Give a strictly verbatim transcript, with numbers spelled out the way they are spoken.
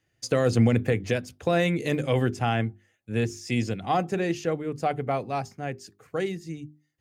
Stars and Winnipeg Jets playing in overtime this season. On today's show, we will talk about last night's crazy